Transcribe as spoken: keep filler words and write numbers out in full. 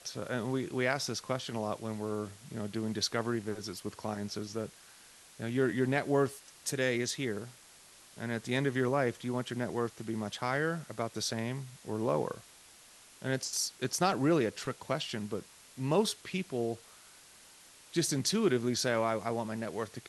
uh, and we, we ask this question a lot when we're, you know, doing discovery visits with clients, is that, you know, your, your net worth today is here. And at the end of your life, do you want your net worth to be much higher, about the same, or lower? And it's, it's not really a trick question, but most people just intuitively say, oh, I, I want my net worth to